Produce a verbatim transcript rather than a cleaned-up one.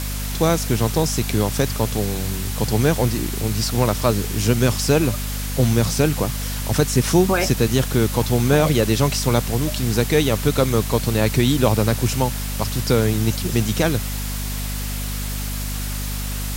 Toi, ce que j'entends, c'est que en fait, quand on, quand on meurt, on dit, on dit souvent la phrase « je meurs seul », on meurt seul, quoi. En fait, c'est faux, ouais. C'est-à-dire que quand on meurt, il y a des gens qui sont là pour nous, qui nous accueillent, un peu comme quand on est accueilli lors d'un accouchement par toute une équipe médicale.